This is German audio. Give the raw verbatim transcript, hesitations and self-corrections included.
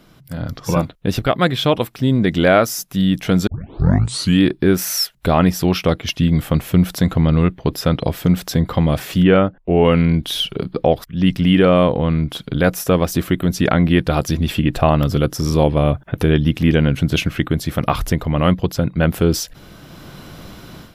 Ja, interessant. Ja, ich habe gerade mal geschaut auf Clean the Glass. Die Transition, sie ist gar nicht so stark gestiegen, von fünfzehn Komma null Prozent auf fünfzehn Komma vier und auch League Leader und Letzter, was die Frequency angeht, da hat sich nicht viel getan. Also letzte Saison war, hatte der League Leader eine Transition Frequency von achtzehn Komma neun Prozent, Memphis